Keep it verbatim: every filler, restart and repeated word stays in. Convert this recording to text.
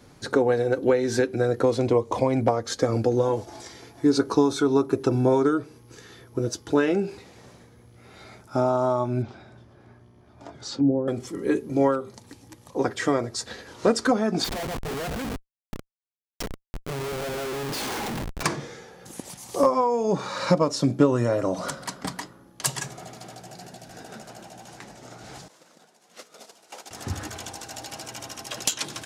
Just go in and it weighs it, and then it goes into a coin box down below. Here's a closer look at the motor when it's playing. Um, some more more electronics. Let's go ahead and start up the record. Oh, how about some Billy Idol?